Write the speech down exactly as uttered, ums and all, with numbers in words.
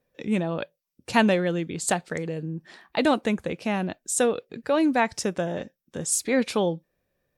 you know, can they really be separated? And I don't think they can. So going back to the the spiritual